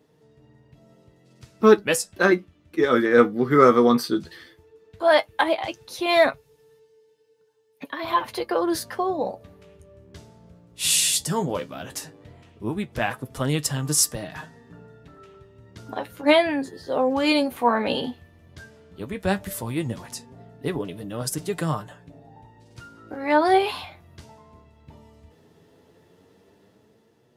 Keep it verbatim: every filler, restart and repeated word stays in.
But Miss, I, you know, yeah, whoever wants to. But I, I can't. I have to go to school. Shh! Don't worry about it. We'll be back with plenty of time to spare. My friends are waiting for me. You'll be back before you know it. They won't even notice that you're gone. Really?